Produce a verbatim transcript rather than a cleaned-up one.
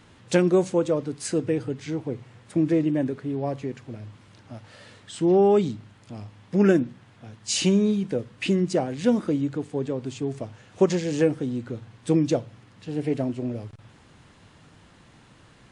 整个佛教的慈悲和智慧从这里面都可以挖掘出来啊。所以啊，不能啊轻易的评价任何一个佛教的修法，或者是任何一个宗教，这是非常重要的。